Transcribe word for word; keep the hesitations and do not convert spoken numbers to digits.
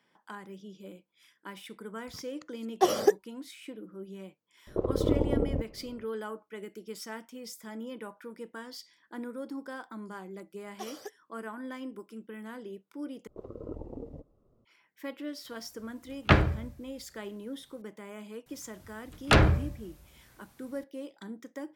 आ रही है। आज शुक्रवार से क्लिनिक की बुकिंग्स शुरू हुई है। ऑस्ट्रेलिया में वैक्सीन रोल आउट प्रगति के साथ ही स्थानीय डॉक्टरों के पास अनुरोधों का अंबार लग गया है और ऑनलाइन बुकिंग प्रणाली पूरी तरह। फेडरल स्वास्थ्य मंत्री ग्रेग हंट ने स्काई न्यूज़ को बताया है कि सरकार की अभी भी अक्टूबर के अंत तक